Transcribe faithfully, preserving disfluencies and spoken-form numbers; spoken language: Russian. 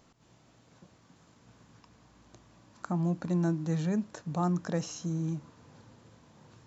кому принадлежит банк россии